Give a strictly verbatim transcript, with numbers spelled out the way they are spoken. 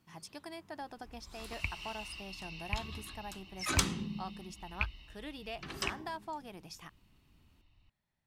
はちきょくネットでお届けしているアポロステーションドライブディスカバリープレス。お送りしたのはくるりでワンダーフォーゲルでした。